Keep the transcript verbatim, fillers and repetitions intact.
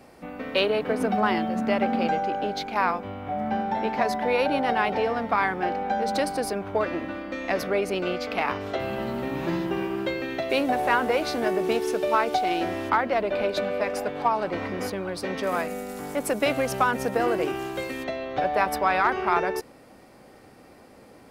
Eight acres of land is dedicated to each cow because creating an ideal environment is just as important as raising each calf. Being the foundation of the beef supply chain, our dedication affects the quality consumers enjoy. It's a big responsibility, but that's why our products